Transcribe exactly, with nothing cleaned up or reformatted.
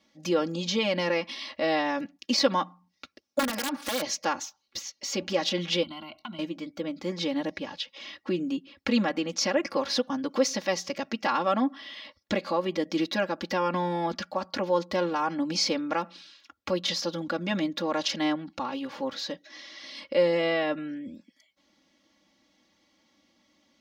di ogni genere, eh, insomma una gran festa, se piace il genere. A me evidentemente il genere piace, quindi prima di iniziare il corso, quando queste feste capitavano, pre-Covid addirittura capitavano tre quattro volte all'anno mi sembra, poi c'è stato un cambiamento, ora ce n'è un paio forse, ehm,